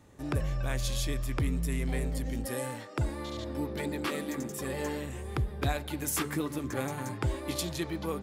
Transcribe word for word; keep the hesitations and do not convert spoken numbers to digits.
Ben şişe tipindeyim en tipinde. Bu benim elimde. Belki de sıkıldım ben. İçince bir bok